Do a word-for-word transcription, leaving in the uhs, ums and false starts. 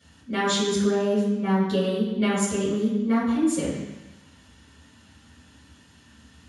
Now she was grave, now gay, now stately, now pensive.